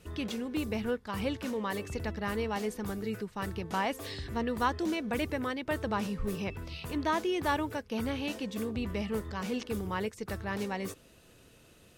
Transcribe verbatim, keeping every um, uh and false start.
कि जुनूबी बहरुल काहिल के मुमालिक से टकराने वाले समुद्री तूफान के बायस वनुवातु में बड़े पैमाने पर तबाही हुई है। इमदादी इदारों का कहना है कि जुनूबी बहरुल काहिल के मुमालिक से टकराने वाले